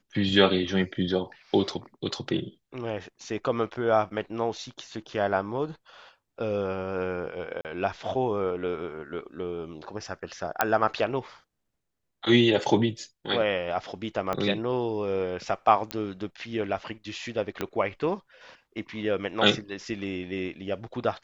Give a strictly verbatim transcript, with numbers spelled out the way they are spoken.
plusieurs régions et plusieurs autres, autres pays. Ouais, c'est comme un peu ah, maintenant aussi qui- ce qui est à la mode, euh, l'afro, euh, le, le, le- comment ça s'appelle ça? Ah, l'amapiano. Oui, Afrobeat, oui, Ouais, Afrobeat, oui, amapiano, euh, ça part de, depuis euh, l'Afrique du Sud avec le Kwaito. Et puis euh, maintenant, oui, c'est, c'est les, les- il y a beaucoup d'artistes